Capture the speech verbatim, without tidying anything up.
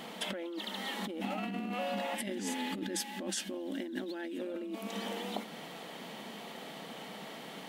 bring it as good as possible and away early.